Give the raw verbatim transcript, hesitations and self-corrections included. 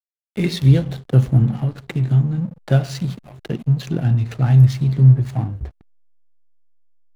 Es wird davon ausgegangen, dass sich auf der Insel eine kleine Siedlung befand.